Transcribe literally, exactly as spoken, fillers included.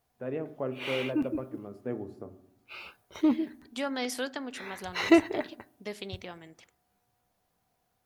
Daría, ¿cuál fue la etapa que más te gustó? Yo me disfruté mucho más la universitaria, definitivamente.